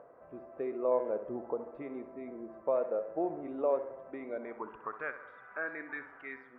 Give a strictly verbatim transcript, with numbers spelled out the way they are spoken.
to stay longer, to continue seeing his father, whom he lost being unable to protect. And in this case,